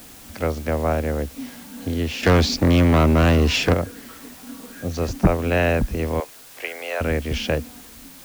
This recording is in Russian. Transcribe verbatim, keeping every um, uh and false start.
разговаривать. Еще с ним она еще заставляет его примеры решать.